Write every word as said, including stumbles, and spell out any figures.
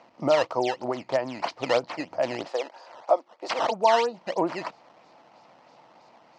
Merkel at the weekend put a few pennies in. Um, is it a worry, or is it?